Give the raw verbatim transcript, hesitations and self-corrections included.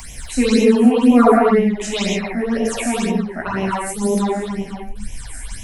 She leaned forward and enjoyed her lips hugging her eyes slowly.